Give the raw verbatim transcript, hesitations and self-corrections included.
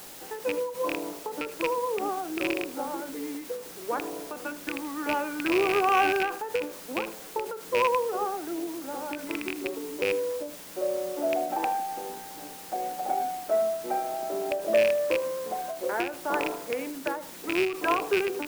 As I came back through Dublin,